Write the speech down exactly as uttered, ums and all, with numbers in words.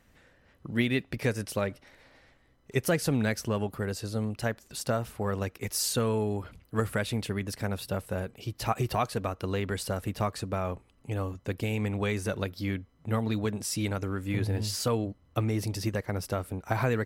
read it because it's like it's like some next level criticism type stuff where like it's so refreshing to read this kind of stuff that he ta- he talks about the labor stuff. He talks about, you know, the game in ways that like you normally wouldn't see in other reviews, mm-hmm. and it's so amazing to see that kind of stuff. And I highly recommend